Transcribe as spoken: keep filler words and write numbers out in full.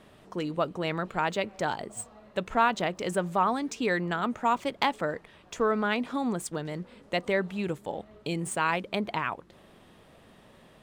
what Glamour Project does. The project is a volunteer nonprofit effort to remind homeless women that they're beautiful inside and out.